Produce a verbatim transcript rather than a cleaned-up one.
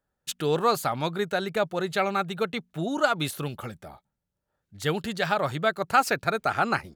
ଷ୍ଟୋରର ସାମଗ୍ରୀ ତାଲିକା ପରିଚାଳନା ଦିଗଟି ପୂରା ବିଶୃଙ୍ଖଳିତ। ଯେଉଁଠି ଯାହା ରହିବା କଥା ସେଠାରେ ତାହା ନାହିଁ।